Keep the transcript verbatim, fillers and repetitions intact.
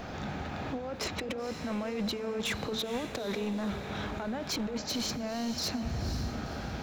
Вот вперед на мою девочку, зовут Алина, она тебя стесняется.